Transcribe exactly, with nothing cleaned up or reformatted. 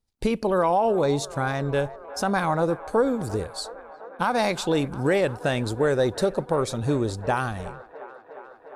People are always trying to somehow or another prove this. I've actually read things where they took a person who was dying